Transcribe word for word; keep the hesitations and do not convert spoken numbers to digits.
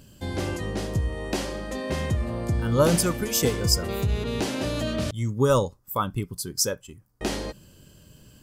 And learn to appreciate yourself. You will find people to accept you.